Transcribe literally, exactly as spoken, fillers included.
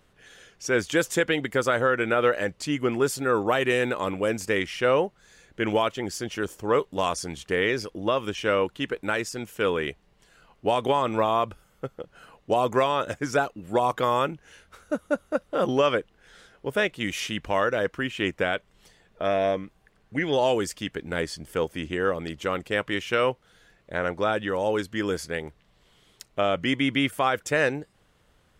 Says, just tipping because I heard another Antiguan listener write in on Wednesday's show. Been watching since your throat lozenge days. Love the show. Keep it nice and Philly. Wagwan, Rob. Wagwan. Is that rock on? I love it. Well, thank you, Sheephart. I appreciate that. Um, we will always keep it nice and filthy here on the John Campea Show, and I'm glad you'll always be listening. Uh, B B B five ten